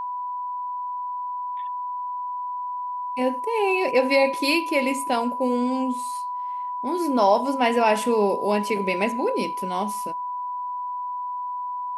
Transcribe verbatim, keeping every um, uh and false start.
Eu tenho. Eu vi aqui que eles estão com uns, uns novos, mas eu acho o, o antigo bem mais bonito. Nossa.